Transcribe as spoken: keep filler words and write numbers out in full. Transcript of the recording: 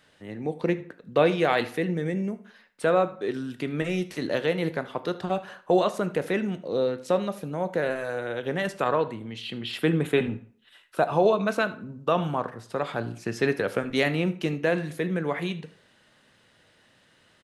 يعني المخرج ضيع الفيلم منه بسبب ال- كمية الأغاني اللي كان حاططها. هو أصلا كفيلم آه، اتصنف إن هو كغناء استعراضي، مش مش فيلم فيلم. فهو مثلا دمر الصراحة سلسلة الأفلام دي. يعني يمكن ده الفيلم الوحيد